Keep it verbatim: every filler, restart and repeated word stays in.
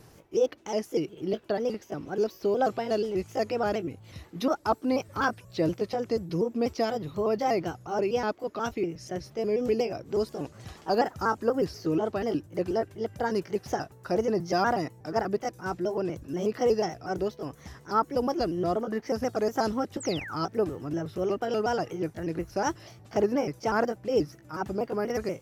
एक ऐसे electronic rickshaw मतलब सोलर पैनल रिक्शा के बारे में जो अपने आप चलते चलते धूप में चार्ज हो जाएगा और ये आपको काफ़ी सस्ते में भी मिलेगा। दोस्तों अगर आप लोग भी सोलर पैनल इलेक्ट्रॉनिक रिक्शा खरीदने जा रहे हैं, अगर अभी तक आप लोगों ने नहीं खरीदा है और दोस्तों आप लोग मतलब नॉर्मल रिक्शा से परेशान हो चुके हैं, आप लोग मतलब सोलर पैनल वाला इलेक्ट्रॉनिक रिक्शा खरीदने चाह रहे तो प्लीज़ आप हमें कमेंट करके